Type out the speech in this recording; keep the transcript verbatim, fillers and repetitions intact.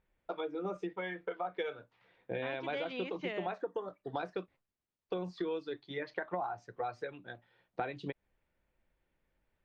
Ah, mas mesmo assim foi, foi bacana. Ah, É, que mas acho que eu tô, o delícia. mais que eu tô, o mais que eu tô ansioso aqui, acho que é a Croácia. A Croácia é, é, aparentemente